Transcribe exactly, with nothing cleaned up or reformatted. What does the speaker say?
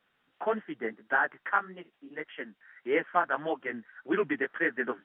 confident that come next election, yes, Father Morgan will be the president of